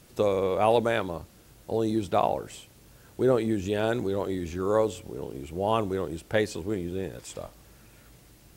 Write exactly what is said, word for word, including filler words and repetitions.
The Alabama only use dollars. We don't use yen, we don't use euros, we don't use won, we don't use pesos, we don't use any of that stuff.